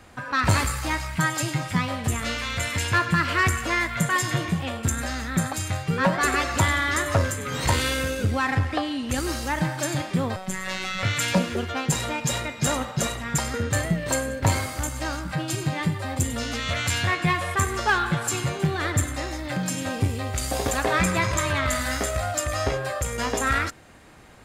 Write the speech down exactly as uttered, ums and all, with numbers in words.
Apa hajat paling sayang, apa hajat paling enak, apa hajat war tiem war kedokan, syukur pesek kedodokan, ojo pindang teri, rada sambang sing luar negeri. Apa hajat sayang, bapak